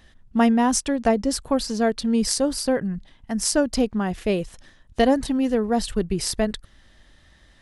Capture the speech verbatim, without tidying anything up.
My master, thy discourses are to me so certain, and so take my faith, that unto me the rest would be spent.